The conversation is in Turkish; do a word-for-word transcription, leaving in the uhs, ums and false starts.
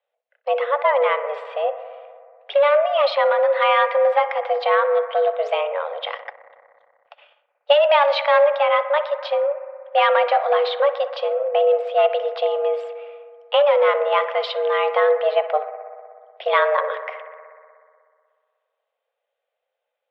Ve daha da önemlisi, planlı yaşamanın hayatımıza katacağı mutluluk üzerine olacak. Yeni bir alışkanlık yaratmak için ve amaca ulaşmak için benimseyebileceğimiz en önemli yaklaşımlardan biri bu. Planlamak.